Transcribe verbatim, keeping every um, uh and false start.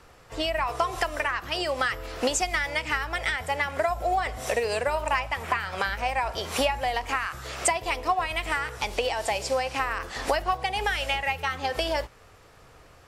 ที่เราต้องกำราบให้อยู่หมัดมิฉะนั้นนะคะมันอาจจะนำโรคอ้วนหรือโรคร้ายต่างๆมาให้เราอีกเพียบเลยละค่ะใจแข็งเข้าไว้นะคะแอนตี้เอาใจช่วยค่ะไว้พบกันได้ใหม่ในรายการ Healthy Healthy